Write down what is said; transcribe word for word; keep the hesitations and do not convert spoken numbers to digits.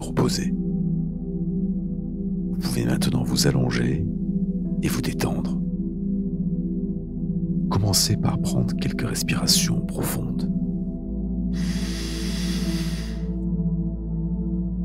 reposer. Vous pouvez maintenant vous allonger et vous détendre. Commencez par prendre quelques respirations profondes.